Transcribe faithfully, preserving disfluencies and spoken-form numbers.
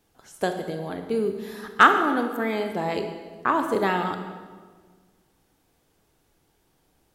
stuff that they want to do. I'm one of them friends, like, I'll sit down